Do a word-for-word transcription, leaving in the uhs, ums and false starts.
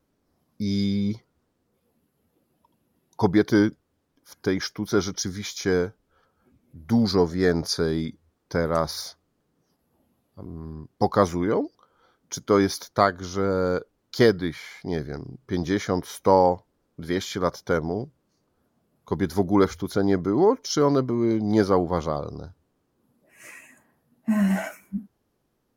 I kobiety w tej sztuce rzeczywiście dużo więcej teraz pokazują? Czy to jest tak, że kiedyś, nie wiem, pięćdziesiąt, sto, dwieście lat temu kobiet w ogóle w sztuce nie było, czy one były niezauważalne?